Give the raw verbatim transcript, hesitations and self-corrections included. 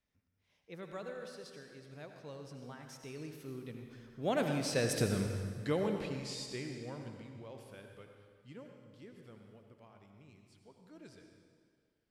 If a brother or sister is without clothes and lacks daily food, and one of you says to them, "Go in peace, stay warm and be well fed," but you don't give them what the body needs, what good is it?